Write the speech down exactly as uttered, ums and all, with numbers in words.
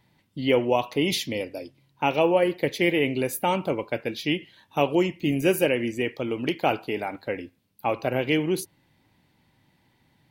یو واقعي شمیر دی. هغه وایي که چیرې انګلستان ته وکتل شي، هغوی پنځه زره ویزې په لومړي کال کې اعلان کړي او تر هغې وروسته